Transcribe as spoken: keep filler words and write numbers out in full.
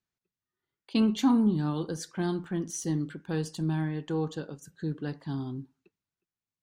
King Chongnyeol as Crown Prince Sim proposed to marry a daughter of the Kublai Khan.